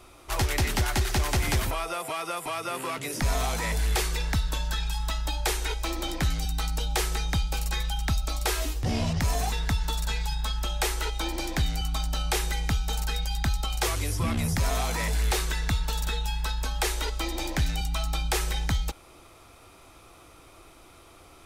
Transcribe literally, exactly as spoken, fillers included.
When it drops, it's gonna be a mother, mother, motherfucking started. Fucking, fucking started.